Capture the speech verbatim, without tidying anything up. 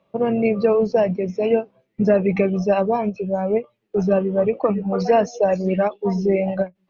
amahoro n'ibyo uzagezayo nzabigabiza abanzi bawe uzabiba ariko ntuzasarura uzenga